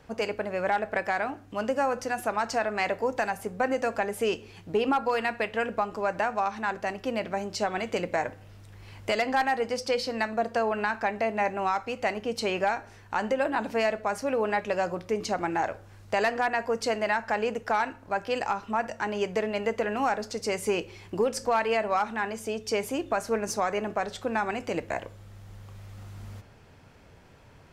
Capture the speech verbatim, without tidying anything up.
తెలిపిన వివరాల ప్రకారం ముందుగా వచ్చిన సమాచారం మేరకు తన సిబ్బందితో కలిసి భీమాబోయిన పెట్రోల్ బంకు వద్ద వాహనాల తనిఖీ నిర్వహించామని తెలిపారు. తెలంగాణ రిజిస్ట్రేషన్ నంబర్తో ఉన్న కంటైనర్ను ఆపి తనిఖీ చేయగా అందులో నలభై ఆరు పశువులు ఉన్నట్లుగా గుర్తించామన్నారు. తెలంగాణకు చెందిన ఖలీద్ ఖాన్, వకీల్ అహ్మద్ అనే ఇద్దరు నిందితులను అరెస్టు చేసి గూడ్స్ క్వారియర్ వాహనాన్ని సీజ్ చేసి పశువులను స్వాధీనం పరుచుకున్నామని తెలిపారు.